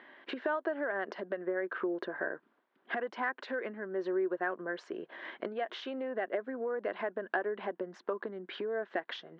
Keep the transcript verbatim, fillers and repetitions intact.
She felt that her aunt had been very cruel to her, had attacked her in her misery without mercy, and yet she knew that every word that had been uttered had been spoken in pure affection,